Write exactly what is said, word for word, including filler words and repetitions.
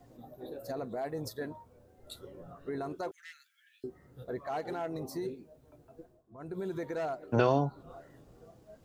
చాలా bad incident. వీళ్ళంతా మరి కాకినాడ నుంచి బంటుమిల్లి దగ్గర